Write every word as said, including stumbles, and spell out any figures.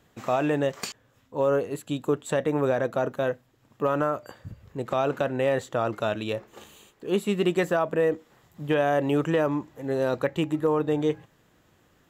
निकाल लेना है और इसकी कुछ सेटिंग वगैरह कर कर पुराना निकाल कर नया इंस्टॉल कर लिया है। तो इसी तरीके से आपने जो है न्यूक्लियम इकट्ठी की जोड़ देंगे